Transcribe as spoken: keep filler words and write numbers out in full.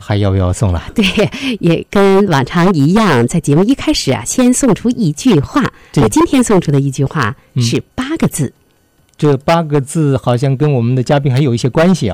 还要不要送了？对，也跟往常一样，在节目一开始啊，先送出一句话。我今天送出的一句话是八个字。嗯，这八个字好像跟我们的嘉宾还有一些关系啊。